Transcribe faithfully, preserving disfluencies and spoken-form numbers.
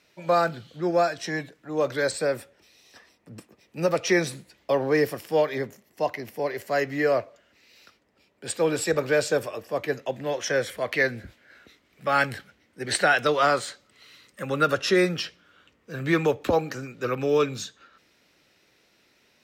Man, no attitude, no aggressive. Never changed our way for forty fucking forty-five years. But still the same aggressive, fucking obnoxious fucking band that we started out as. And we'll never change. And we're more punk than the Ramones.